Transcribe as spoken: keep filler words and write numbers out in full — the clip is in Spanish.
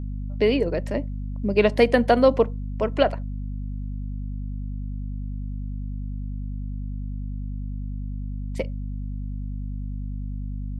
pedido, ¿cachai? Como que lo estáis tentando por, por plata. Sí.